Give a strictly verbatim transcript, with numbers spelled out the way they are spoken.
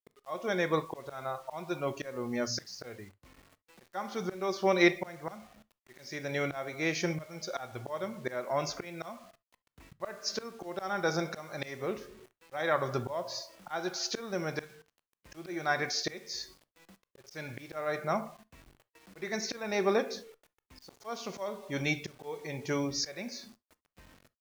how to enable Cortana on the Nokia Lumia six thirty. It comes with Windows Phone eight point one. You can see the new navigation buttons at the bottom. They are on screen now. But still Cortana doesn't come enabled right out of the box, as it's still limited to the United States. It's in beta right now, but you can still enable it. So first of all, you need to go into settings.